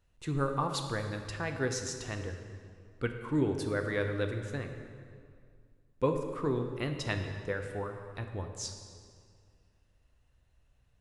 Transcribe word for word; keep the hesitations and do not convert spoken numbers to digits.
To her offspring, the tigress is tender, but cruel to every other living thing. Both cruel and tender, therefore, at once.